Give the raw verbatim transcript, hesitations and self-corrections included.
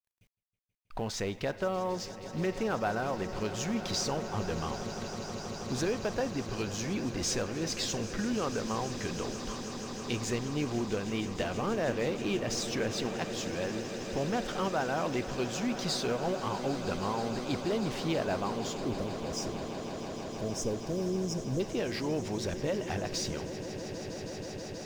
Conseil quatorze. Mettez en valeur les produits qui sont en demande. Vous avez peut-être des produits ou des services qui sont plus en demande que d'autres. Examinez vos données d'avant l'arrêt et la situation actuelle pour mettre en valeur les produits qui seront en haute demande et planifier à l'avance autant que possible. Conseil quinze. Mettez à jour vos appels à l'action.